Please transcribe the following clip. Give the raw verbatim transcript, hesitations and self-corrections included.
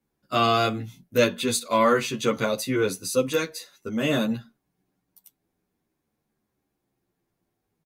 um, that just R should jump out to you as the subject. The man